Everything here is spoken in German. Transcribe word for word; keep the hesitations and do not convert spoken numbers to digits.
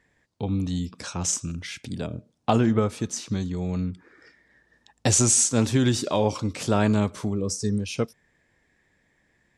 um die krassen Spieler. Alle über vierzig Millionen. Es ist natürlich auch ein kleiner Pool, aus dem wir schöpfen.